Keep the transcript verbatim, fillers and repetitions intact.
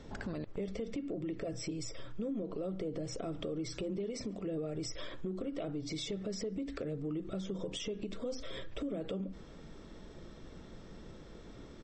ერთ-ერთი პუბლიკაციის ნუ მოკლავ დედას ავტორის გენდერის მკვლევარის ნუკრიტ აბიძის შეფასებით კრებული პასუხობს შეკითხვას თუ რატომ